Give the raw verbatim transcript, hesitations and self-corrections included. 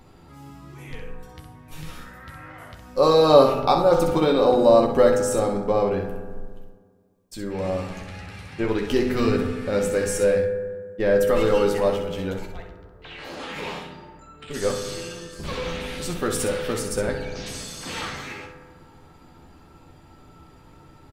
Uh, I'm gonna have to put in a lot of practice time with Babidi to uh, be able to get good, as they say. Yeah, it's probably always watch Vegeta. Here we go. This is first, first attack.